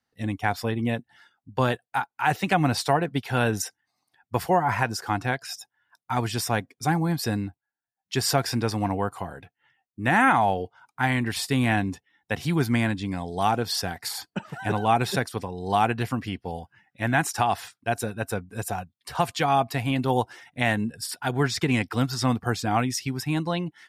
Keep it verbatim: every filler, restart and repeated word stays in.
in encapsulating it. But I, I think I'm going to start it because before I had this context, I was just like, Zion Williamson just sucks and doesn't want to work hard. Now I understand that he was managing a lot of sex and a lot of sex with a lot of different people. And that's tough. That's a, that's a, that's a tough job to handle. And I, we're just getting a glimpse of some of the personalities he was handling.